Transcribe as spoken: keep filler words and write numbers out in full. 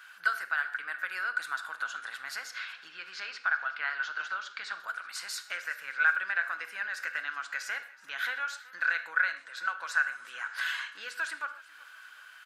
doce para el primer periodo, que es más corto, son tres meses, y dieciséis para cualquiera de los otros dos, que son cuatro meses. Es decir, la primera condición es que tenemos que ser viajeros recurrentes, no cosa de un día. Y esto es importante.